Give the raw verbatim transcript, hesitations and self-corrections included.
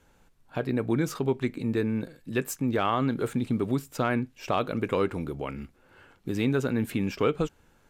hat in der Bundesrepublik in den letzten Jahren im öffentlichen Bewusstsein stark an Bedeutung gewonnen. Wir sehen das an den vielen Stolpersteinen.